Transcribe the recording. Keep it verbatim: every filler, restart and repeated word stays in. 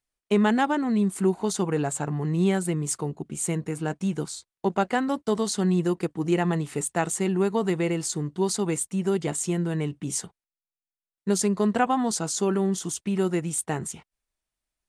Emanaban un influjo sobre las armonías de mis concupiscentes latidos, opacando todo sonido que pudiera manifestarse luego de ver el suntuoso vestido yaciendo en el piso. Nos encontrábamos a solo un suspiro de distancia.